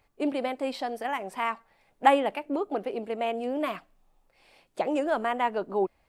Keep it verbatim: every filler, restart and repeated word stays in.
Implementation sẽ là làm sao? Đây là các bước mình phải implement như thế nào? Chẳng những Amanda gật gù,